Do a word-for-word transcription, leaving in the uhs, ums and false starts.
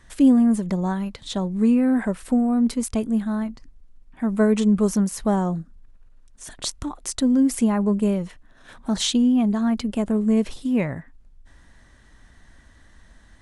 Feelings of delight shall rear her form to stately height, her virgin bosom swell. Such thoughts to Lucy I will give, while she and I together live here.